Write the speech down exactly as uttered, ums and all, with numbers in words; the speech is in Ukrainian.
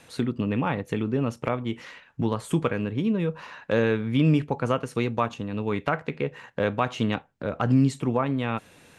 абсолютно немає. Ця людина справді була суперенергійною. Він міг показати своє бачення нової тактики, бачення адміністрування